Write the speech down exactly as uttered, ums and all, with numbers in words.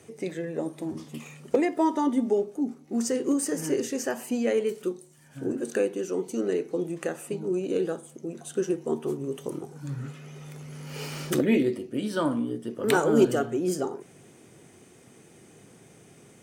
C'était que je l'ai entendu. On ne l'a pas entendu beaucoup. Ou c'est, ou c'est, c'est chez sa fille à Eletto. Oui, parce qu'elle était gentille, on allait prendre du café. Oui, et là, oui, parce que je ne l'ai pas entendu autrement. Lui, il était paysan, il n'était pas... Ah oui, il était un paysan.